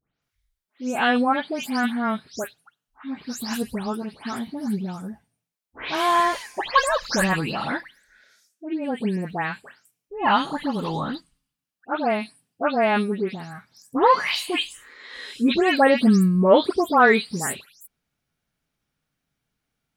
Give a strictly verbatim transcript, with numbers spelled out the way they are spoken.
Yeah, I want to say townhouse, but how am I supposed to have a dog in a town? It's not a yard. Uh, what else could have a yard? Maybe like in the back. Yeah, like a little one. Okay, okay, I'm gonna do townhouse. Okay! You've been invited to multiple parties tonight.